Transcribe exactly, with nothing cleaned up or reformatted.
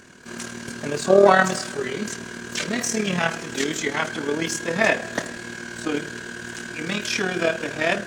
And this whole arm is free. The next thing you have to do is you have to release the head. So you make sure that the head